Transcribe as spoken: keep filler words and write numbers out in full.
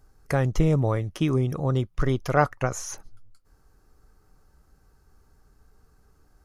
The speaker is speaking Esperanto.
Kelkajn temojn, kiujn oni pritraktas.